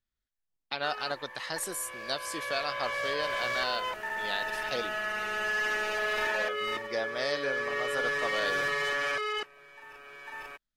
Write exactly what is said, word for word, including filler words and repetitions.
انا انا كنت حاسس نفسي فعلا حرفيا انا يعني في حلم، من جمال المناظر الطبيعية.